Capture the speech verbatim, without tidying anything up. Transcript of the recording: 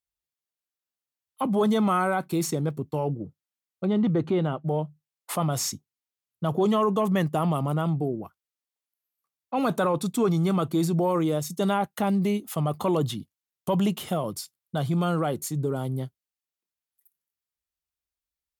ọ bụ onye maara ka esi emepụta ọgwụ, onye ndị bekee na-akpọ famasi, nakwa onye ọrụ gọọmenti ama ama na mba ụwa. O nwetara ọtụtụ onyinye maka ezigbo ọrụ ya site n'aka ndị pharmacology, public health na human rights doro anya.